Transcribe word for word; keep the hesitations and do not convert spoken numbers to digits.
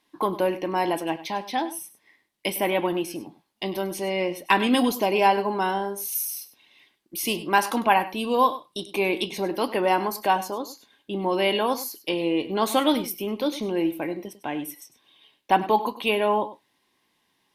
con todo el tema de las gachachas, estaría buenísimo. Entonces, a mí me gustaría algo más, sí, más comparativo y que y sobre todo que veamos casos y modelos eh, no solo distintos, sino de diferentes países. Tampoco quiero